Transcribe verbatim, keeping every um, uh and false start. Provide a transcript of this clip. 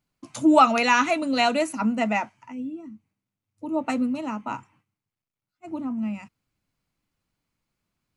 ถ่วงเวลาให้มึงแล้วด้วยซ้ำแต่แบบไอ้เหี้ยกูโทรไปมึงไม่รับอะให้กูทำไงอะ